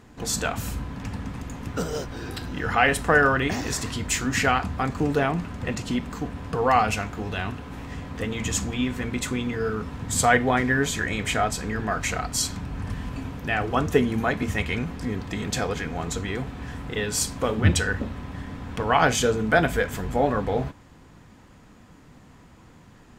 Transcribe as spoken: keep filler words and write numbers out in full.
stuff. Your highest priority is to keep True Shot on cooldown and to keep cool Barrage on cooldown. Then you just weave in between your Sidewinders, your aim shots, and your mark shots. Now, one thing you might be thinking, the intelligent ones of you, is, but Winter, Barrage doesn't benefit from Vulnerable.